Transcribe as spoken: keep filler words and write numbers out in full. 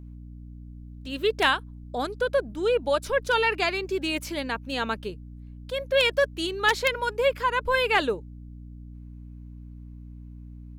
টিভিটা অন্তত দুই বছর চলার গ্যারাণ্টি দিয়েছিলেন আপনি আমাকে, কিন্তু এ তো তিন মাসের মধ্যেই খারাপ হয়ে গেল!